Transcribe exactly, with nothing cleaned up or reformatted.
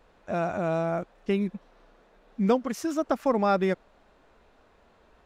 uh, uh, quem não precisa estar formado em